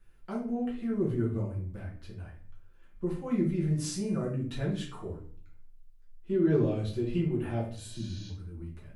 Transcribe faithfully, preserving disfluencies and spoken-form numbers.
I won't hear of your going back tonight, before you've even seen our new tennis court. He realized that he would have to see over the weekend.